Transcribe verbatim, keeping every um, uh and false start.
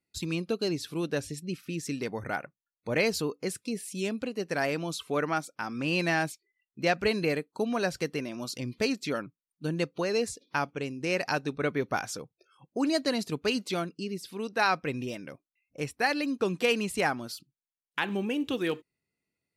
conocimiento que disfrutas es difícil de borrar. Por eso es que siempre te traemos formas amenas de aprender como las que tenemos en Patreon, donde puedes aprender a tu propio paso. Únete a nuestro Patreon y disfruta aprendiendo. Starling, ¿con qué iniciamos? Al momento de